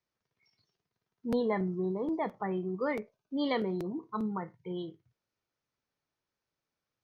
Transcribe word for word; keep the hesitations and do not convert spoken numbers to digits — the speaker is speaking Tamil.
நிலம் விளைந்த பைங்கூழ் நிலைமையும் அம்மட்டே.